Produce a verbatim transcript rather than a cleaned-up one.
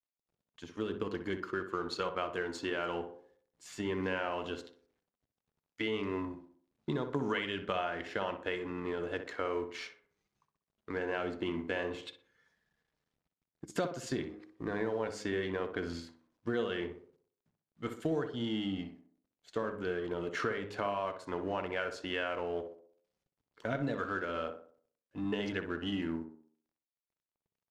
just really built a good career for himself out there in Seattle. See him now just being, you know, berated by Sean Payton, you know, the head coach. And then now he's being benched. It's tough to see. You know, you don't want to see it, you know, because really, before he started the, you know, the trade talks and the wanting out of Seattle, I've never heard a, a negative review